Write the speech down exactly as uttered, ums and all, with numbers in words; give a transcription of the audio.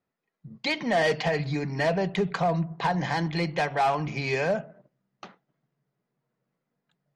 Didn't I tell you never to come panhandling around here?